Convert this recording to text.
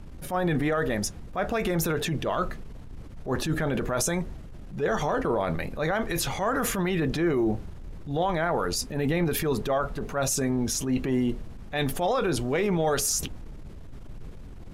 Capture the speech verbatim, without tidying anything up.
I find in V R games, if I play games that are too dark or too kind of depressing, they're harder on me. Like, I'm, it's harder for me to do long hours in a game that feels dark, depressing, sleepy, and Fallout is way more